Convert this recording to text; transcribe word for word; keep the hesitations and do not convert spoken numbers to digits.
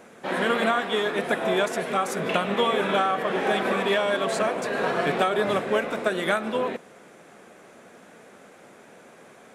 Primero que nada, que esta actividad se está asentando en la Facultad de Ingeniería de la U S A C H, está abriendo las puertas, está llegando.